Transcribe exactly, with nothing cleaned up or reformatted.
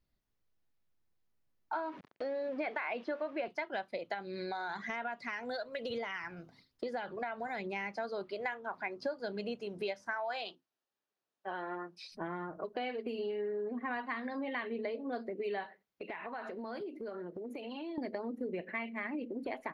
Ơ, ừm, hiện tại chưa có việc chắc là phải tầm, ờ, hai ba tháng nữa mới đi làm, chứ giờ cũng đang muốn ở nhà trau dồi kỹ năng học hành trước rồi mới đi tìm việc sau ấy. À, à, ô kê, vậy thì hai ba tháng nữa mới làm thì lấy cũng được, tại vì là kể cả có vào chỗ mới thì thường là cũng sẽ người ta cũng thử việc hai tháng thì cũng sẽ chẳng